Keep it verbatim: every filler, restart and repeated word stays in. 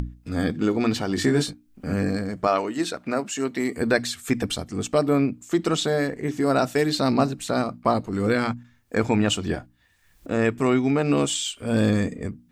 ε, λεγόμενες αλυσίδες ε, παραγωγής, από την άποψη ότι εντάξει, φύτεψα τέλος πάντων, φύτρωσε, ήρθε η ώρα, θέρισα, μάζεψα, πάρα πολύ ωραία, έχω μια σοδιά. Ε, προηγουμένως ε,